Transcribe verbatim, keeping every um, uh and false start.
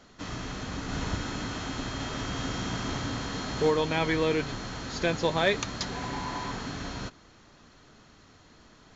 Board will now be loaded to stencil height.